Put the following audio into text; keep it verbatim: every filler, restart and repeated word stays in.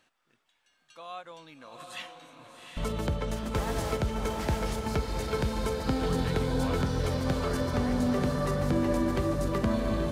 God only knows.